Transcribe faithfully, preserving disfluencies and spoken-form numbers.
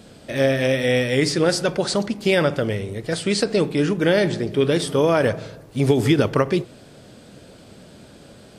É, é esse lance da porção pequena também. É que a Suíça tem o queijo grande, tem toda a história envolvida, a própria